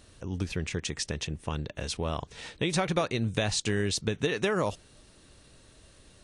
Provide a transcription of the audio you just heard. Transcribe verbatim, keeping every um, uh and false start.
Lutheran Church Extension Fund as well. Now, you talked about investors, but there, there are a